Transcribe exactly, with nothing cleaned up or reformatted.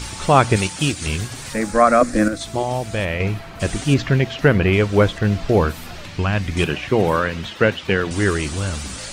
o'clock in the evening, they brought up in a small bay at the eastern extremity of Western Port, glad to get ashore and stretch their weary limbs.